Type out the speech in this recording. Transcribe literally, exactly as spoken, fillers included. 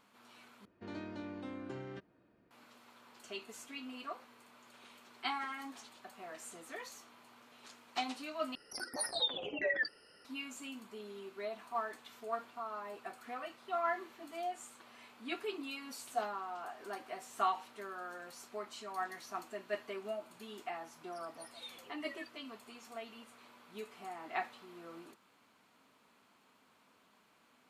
Take the string needle and a pair of scissors, and you will need, using the Red Heart four ply acrylic yarn for this. You can use uh, like a softer sports yarn or something, but they won't be as durable. And the good thing with these ladies, you can, after you